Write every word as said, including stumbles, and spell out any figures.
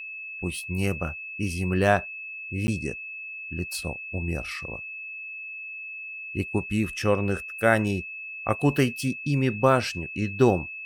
Пусть небо и земля видят лицо умершего. И, купив черных тканей, окутайте ими башню и дом,